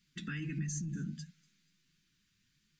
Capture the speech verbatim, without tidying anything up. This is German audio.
beigemessen wird.